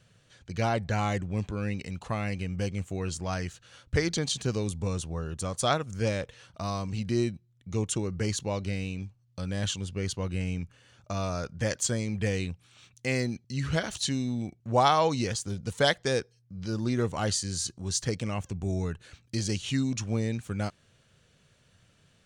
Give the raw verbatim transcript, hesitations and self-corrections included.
The guy died whimpering and crying and begging for his life. Pay attention to those buzzwords. Outside of that, um, he did go to a baseball game, a Nationals baseball game, uh, that same day. And you have to, while, yes, the, the fact that the leader of ISIS was taken off the board is a huge win for not